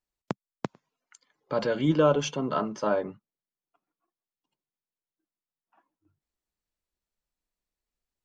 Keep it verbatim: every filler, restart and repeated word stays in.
Batterie-Ladestand anzeigen.